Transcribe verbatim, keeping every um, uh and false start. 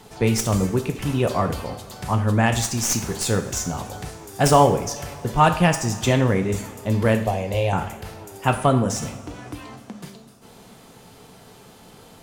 based on the Wikipedia article on Her Majesty's Secret Service novel. As always, the podcast is generated and read by an A I. Have fun listening.